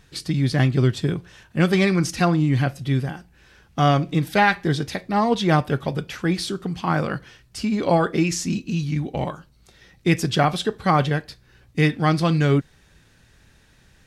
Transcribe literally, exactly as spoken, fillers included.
to use Angular two. I don't think anyone's telling you you have to do that. Um, in fact, there's a technology out there called the Tracer Compiler, T R A C E U R. It's a JavaScript project. It runs on Node.